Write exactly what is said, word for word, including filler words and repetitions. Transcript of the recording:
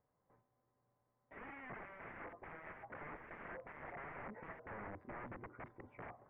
It's now to the crystal shop.